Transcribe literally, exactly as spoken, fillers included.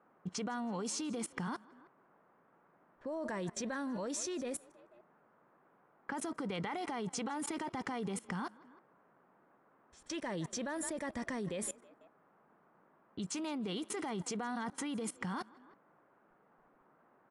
一番おいしいですか？フォーが一番おいしいです。家族で誰が一番背が高いですか？父が一番背が高いです。一年でいつが一番暑いですか？